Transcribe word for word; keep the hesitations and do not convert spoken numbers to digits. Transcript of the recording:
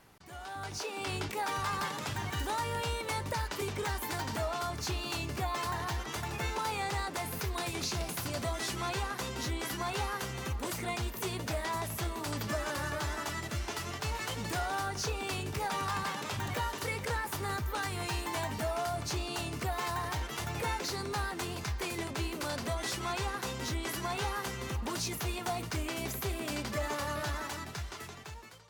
Доченька, твое имя так прекрасно, доченька. Моя радость, мое счастье, дочь моя, жизнь моя, пусть хранит тебя судьба. Доченька, как прекрасно твое имя, доченька. Как же нами ты любима, дочь моя, жизнь моя, будь счастливой ты всегда.